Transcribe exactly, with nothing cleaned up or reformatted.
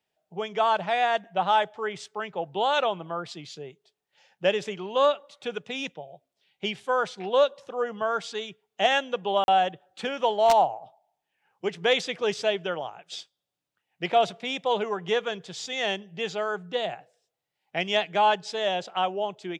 when God had the high priest sprinkle blood on the mercy seat, that as He looked to the people, He first looked through mercy and the blood to the law, which basically saved their lives. Because people who were given to sin deserved death. And yet God says, I want to